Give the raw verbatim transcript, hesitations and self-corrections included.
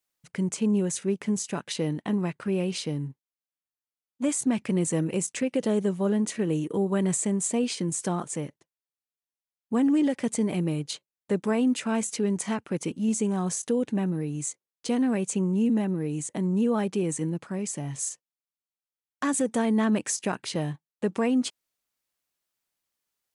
of continuous reconstruction and recreation. This mechanism is triggered either voluntarily or when a sensation starts it. When we look at an image, the brain tries to interpret it using our stored memories, generating new memories and new ideas in the process. As a dynamic structure, the brain